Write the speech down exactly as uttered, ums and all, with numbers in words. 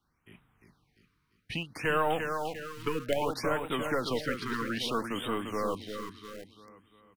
Pete Carroll, Bill Belichick, those guys I think are going to resurface as uh,